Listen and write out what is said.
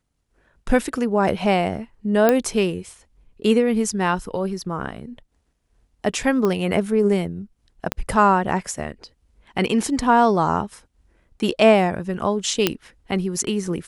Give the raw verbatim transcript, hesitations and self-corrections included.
Perfectly white hair, no teeth, either in his mouth or his mind. A trembling in every limb, a Picard accent, an infantile laugh, the air of an old sheep, and he was easily